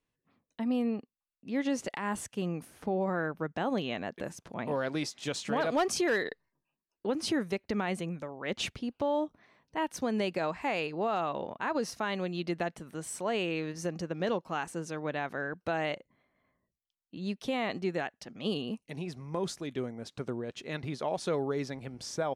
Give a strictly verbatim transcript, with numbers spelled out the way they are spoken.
I mean, you're just asking for rebellion at this point. Or at least just straight up. Once you're, once you're victimizing the rich people, that's when they go, hey, whoa, I was fine when you did that to the slaves and to the middle classes or whatever, but you can't do that to me. And he's mostly doing this to the rich, and he's also raising himself